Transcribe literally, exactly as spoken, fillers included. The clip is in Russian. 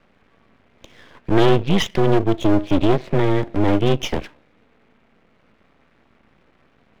Найди что-нибудь интересное на вечер.